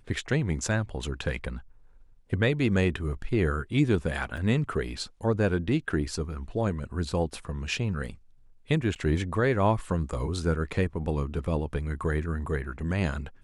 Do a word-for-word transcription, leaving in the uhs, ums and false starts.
if extreme examples are taken, it may be made to appear either that an increase or that a decrease of employment results from machinery. Industries grade off from those that are capable of developing a greater and greater demand,